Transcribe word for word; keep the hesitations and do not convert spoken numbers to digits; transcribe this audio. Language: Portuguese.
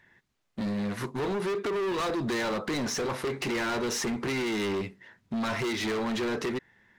É, vamos ver pelo lado dela. Pensa, ela foi criada sempre numa região onde ela teve